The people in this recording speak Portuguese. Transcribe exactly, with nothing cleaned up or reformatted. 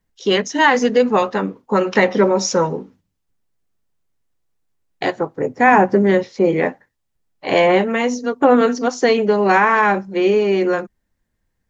quinhentos reais e de volta quando tá em promoção. É complicado, minha filha. É, mas pelo menos você indo lá, ver, lá.